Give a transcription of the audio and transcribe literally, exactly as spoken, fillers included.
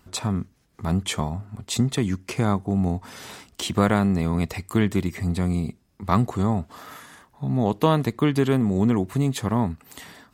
참 많죠. 진짜 유쾌하고 뭐 기발한 내용의 댓글들이 굉장히 많고요. 어, 뭐 어떠한 댓글들은 뭐 오늘 오프닝처럼